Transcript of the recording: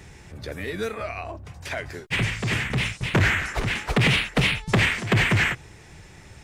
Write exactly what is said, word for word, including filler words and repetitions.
じゃねえだろったく。